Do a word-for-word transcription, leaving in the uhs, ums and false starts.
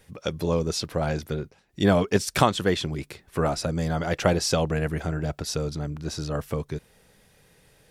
blow the surprise, but you know, it's conservation week for us. I mean, I, I try to celebrate every hundred episodes, and I'm, this is our focus.